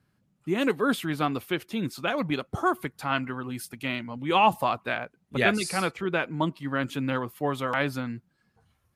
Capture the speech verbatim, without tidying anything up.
the anniversary is on the fifteenth, so that would be the perfect time to release the game. We all thought that. But yes. then they kind of threw that monkey wrench in there with Forza Horizon.